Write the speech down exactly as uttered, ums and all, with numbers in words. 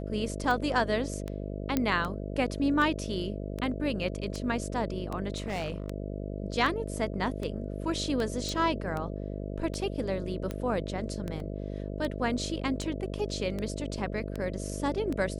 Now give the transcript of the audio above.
Please tell the others. And now, get me my tea and bring it into my study on a tray." Janet said nothing, for she was a shy girl, particularly before a gentleman. But when she entered the kitchen, Mister Tebrick heard a sudden burst